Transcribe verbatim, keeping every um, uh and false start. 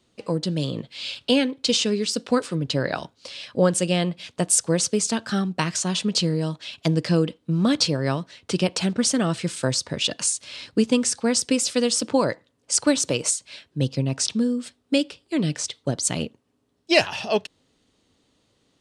or domain, and to show your support for Material. Once again, that's squarespace.com backslash material and the code MATERIAL to get ten percent off your first purchase. We thank Squarespace for their support. Squarespace, make your next move, make your next website. Yeah, okay.